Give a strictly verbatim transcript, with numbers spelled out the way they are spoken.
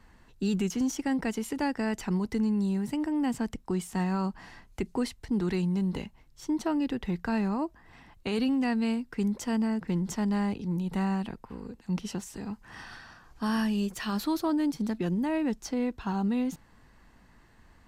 이 늦은 시간까지 쓰다가 잠 못 드는 이유 생각나서 듣고 있어요. 듣고 싶은 노래 있는데 신청해도 될까요? 에릭남의 괜찮아 괜찮아입니다. 라고 남기셨어요. 아, 이 자소서는 진짜 몇 날 며칠 밤을